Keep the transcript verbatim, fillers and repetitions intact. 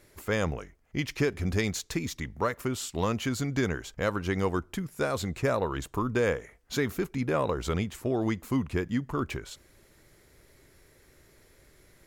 family. Each kit contains tasty breakfasts, lunches, and dinners, averaging over two thousand calories per day. Save fifty dollars on each four-week food kit you purchase.